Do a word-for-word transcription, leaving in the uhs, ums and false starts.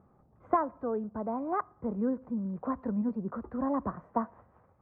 Salto in padella per gli ultimi quattro minuti di cottura alla pasta.